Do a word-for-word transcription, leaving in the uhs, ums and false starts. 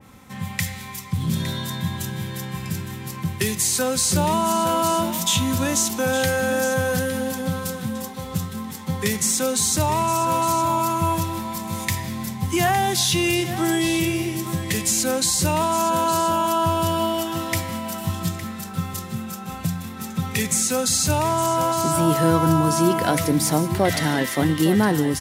It's so soft, she whispered. It's so soft, yeah, she breathed. It's so soft. It's so soft. Sie hören Musik aus dem Songportal von GEMA Los.